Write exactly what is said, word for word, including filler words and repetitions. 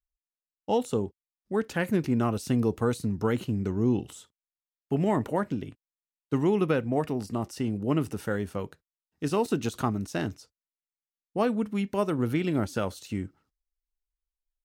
Also, we're technically not a single person breaking the rules. But more importantly, the rule about mortals not seeing one of the fairy folk is also just common sense. Why would we bother revealing ourselves to you?